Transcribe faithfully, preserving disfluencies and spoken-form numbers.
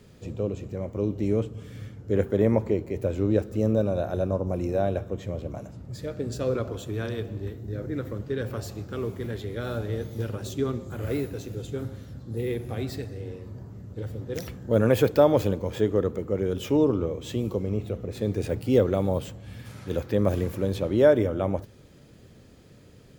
y todos los sistemas productivos, pero esperemos que, que estas lluvias tiendan a la, a la normalidad en las próximas semanas. ¿Se ha pensado la posibilidad de, de, de abrir la frontera, de facilitar lo que es la llegada de, de ración a raíz de esta situación de países de, de la frontera? Bueno, en eso estamos en el Consejo Agropecuario del Sur, los cinco ministros presentes aquí, hablamos de los temas de la influenza aviar y hablamos